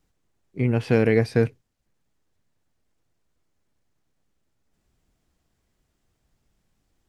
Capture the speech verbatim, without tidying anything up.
y no sé qué hacer.